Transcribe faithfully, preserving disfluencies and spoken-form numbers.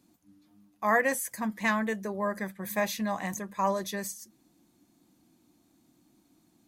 Artists compounded the work of professional anthropologists.